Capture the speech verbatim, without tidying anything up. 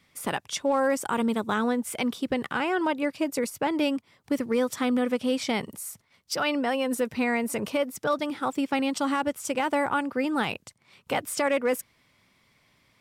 set up chores, automate allowance, and keep an eye on what your kids are spending with real-time notifications. Join millions of parents and kids building healthy financial habits together on Greenlight. Get started risk